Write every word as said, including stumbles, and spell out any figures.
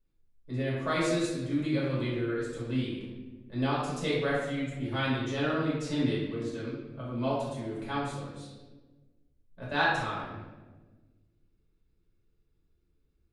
And in a crisis, the duty of a leader is to lead, and not to take refuge behind the generally timid wisdom of a multitude of counselors. At that time,